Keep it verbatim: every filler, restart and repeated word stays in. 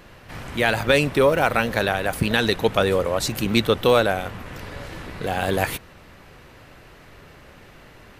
Y a las veinte horas arranca la, la final de Copa de Oro. Así que invito a toda la, la, la